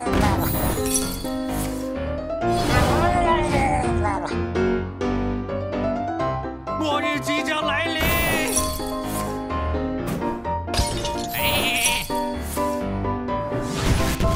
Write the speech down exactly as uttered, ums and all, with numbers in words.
末日即将来临。